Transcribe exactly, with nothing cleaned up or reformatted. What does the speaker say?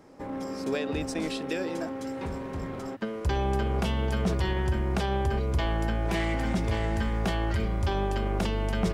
It's the way a lead singer should do it, you know?